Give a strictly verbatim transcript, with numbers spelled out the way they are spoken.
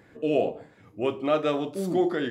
О, вот надо вот сколько их.